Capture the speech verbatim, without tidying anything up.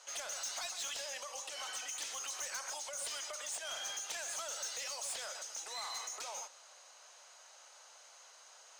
Algériens et marocains, martiniquais, guadeloupéens, provinciaux et parisiens, quinze, vingt et anciens, noirs, blancs.